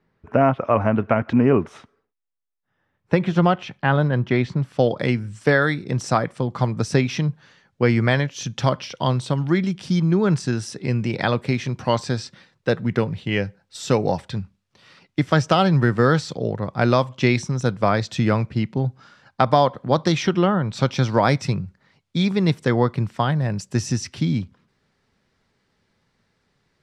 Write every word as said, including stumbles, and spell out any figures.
With that, I'll hand it back to Niels. Thank you so much, Alan and Jason, for a very insightful conversation where you managed to touch on some really key nuances in the allocation process that we don't hear so often. If I start in reverse order, I love Jason's advice to young people about what they should learn, such as writing. Even if they work in finance, this is key.